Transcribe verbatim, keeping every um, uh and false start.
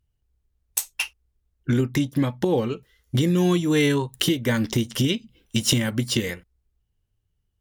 Lutic mapol ginongo yweyo ki gang ticgi I ceng abicel.